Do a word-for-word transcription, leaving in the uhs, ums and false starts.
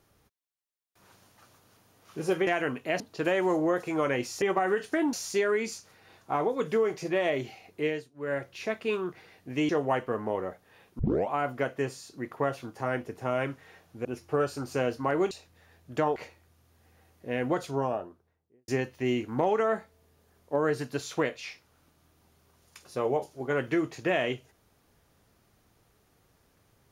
This is a Saturn S. Today we're working on a Sail by Richmond series. Uh, what we're doing today is we're checking the wiper motor. I've got this request from time to time that this person says, my windows don't, and what's wrong? Is it the motor or is it the switch? So what we're going to do today